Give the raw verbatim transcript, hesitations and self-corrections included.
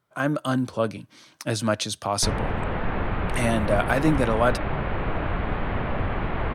I'm unplugging as much as possible. And uh, I think that a lot